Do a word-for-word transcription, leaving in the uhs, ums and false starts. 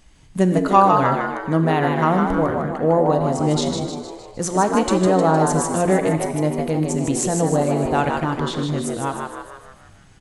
then the caller, no matter how important or what his mission, is likely to realize his utter insignificance and be sent away without accomplishing his job.